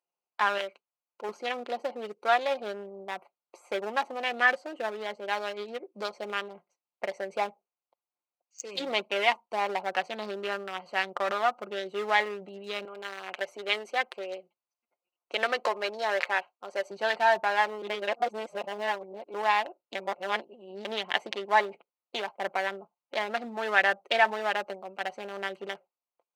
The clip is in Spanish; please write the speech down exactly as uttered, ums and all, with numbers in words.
A ver, pusieron clases virtuales en la segunda semana de marzo, yo había llegado a ir dos semanas presencial. Sí. Y me quedé hasta las vacaciones de invierno allá en Córdoba, porque yo igual vivía en una residencia que, que no me convenía dejar. O sea, si yo dejaba de pagar un lugar, y venía, así que igual iba a estar pagando. Y además es muy barato, era muy barato en comparación a un alquiler.